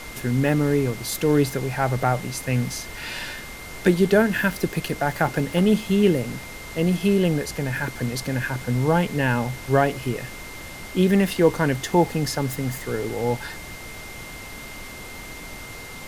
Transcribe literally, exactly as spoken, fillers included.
through memory or the stories that we have about these things. But you don't have to pick it back up, and any healing, any healing that's going to happen is going to happen right now, right here. Even if you're kind of talking something through or